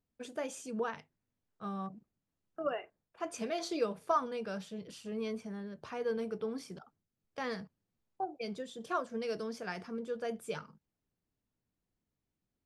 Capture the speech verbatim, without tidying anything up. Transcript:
不是在戏外。嗯，对，它前面是有放那个十十年前的拍的那个东西的，但后面就是跳出那个东西来，他们就在讲。